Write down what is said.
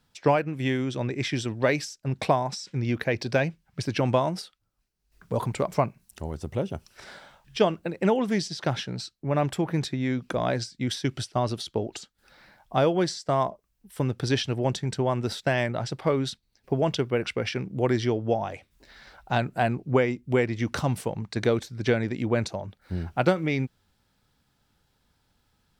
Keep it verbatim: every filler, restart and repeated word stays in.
strident views on the issues of race and class in the U K today. Mister John Barnes, welcome to Upfront. Always a pleasure. John, in all of these discussions, when I'm talking to you guys, you superstars of sport, I always start from the position of wanting to understand, I suppose, for want of a better expression, what is your why? And and where where did you come from to go to the journey that you went on? Mm. I don't mean